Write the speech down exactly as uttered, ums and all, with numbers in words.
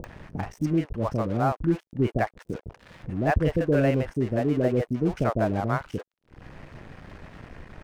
à six mille trois cents dollars plus des taxes. La préfète de la M R C Vallée de la Gatineau, Chantal Lamarche,